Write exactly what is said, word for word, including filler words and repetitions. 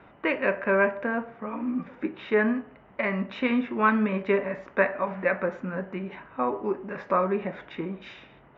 Take a character from fiction and change one major aspect of their personality. How would the story have changed?